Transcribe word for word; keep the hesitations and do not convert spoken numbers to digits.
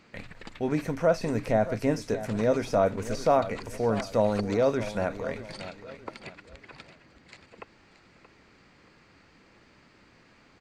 We'll be compressing the cap against it from the other side with a socket before installing the other snap ring.